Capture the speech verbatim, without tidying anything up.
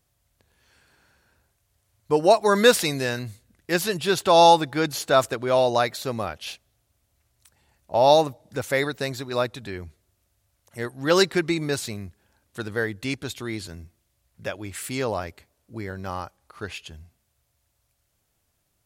But what we're missing then isn't just all the good stuff that we all like so much, all the favorite things that we like to do. It really could be missing for the very deepest reason that we feel like we are not Christian.